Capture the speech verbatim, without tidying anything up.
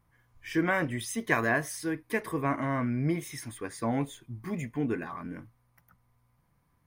Chemin du Sicardas, quatre-vingt-un mille six cent soixante Bout-du-Pont-de-Larn